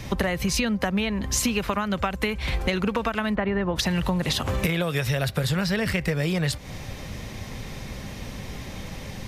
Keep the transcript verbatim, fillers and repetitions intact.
Otra decisión también sigue formando parte del grupo parlamentario de Vox en el Congreso. El odio hacia las personas L G T B I en España